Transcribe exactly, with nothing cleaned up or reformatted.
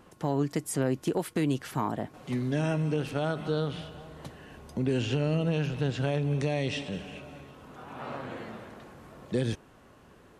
Paul der Zweite auf die Bühne gefahren. Im Namen des Vaters und des Sohnes und des Heiligen Geistes. Der